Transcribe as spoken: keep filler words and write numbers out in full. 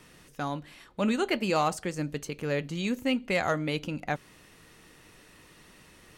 film. When we look at the Oscars in particular, do you think they are making efforts